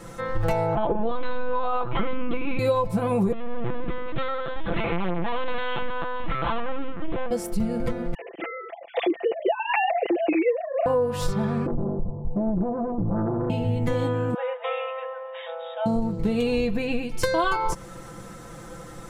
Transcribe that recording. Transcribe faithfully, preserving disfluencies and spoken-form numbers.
I wanna walk in the open with us to ocean, eating with you. So baby, talk to